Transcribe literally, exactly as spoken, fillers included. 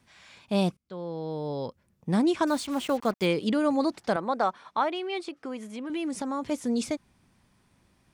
えーっと、何話しましょうかっていろいろ戻ってたら、まだアイリーミュージック with ジムビームサマーフェスにせん